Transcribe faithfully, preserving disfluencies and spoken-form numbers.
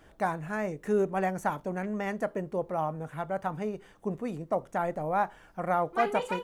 การให้คือแมลงสาบตัวนั้นแม้จะเป็นตัวปลอมนะครับแล้วทำให้คุณผู้หญิงตกใจแต่ว่าเราก็จะไป